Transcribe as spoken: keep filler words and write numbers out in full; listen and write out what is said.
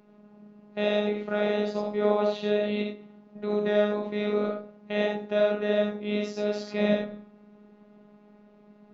and friends of yours share it, do them a favor and tell them it's a scam.